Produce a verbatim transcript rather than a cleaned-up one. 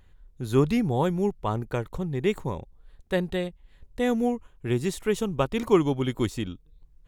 যদি মই মোৰ পান কাৰ্ডখন নেদেখুৱাও তেন্তে তেওঁ মোৰ ৰেজিষ্ট্ৰেশ্যন বাতিল কৰিব বুলি কৈছিল।